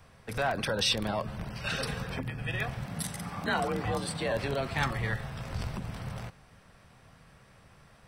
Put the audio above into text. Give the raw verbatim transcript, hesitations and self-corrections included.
like that and try to shim out. Should we do the video? No, we'll just, yeah, do it on camera here.